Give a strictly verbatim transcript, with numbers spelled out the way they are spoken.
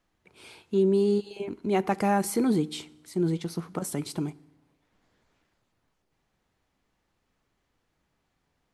E me, me ataca sinusite. Sinusite eu sofro bastante também.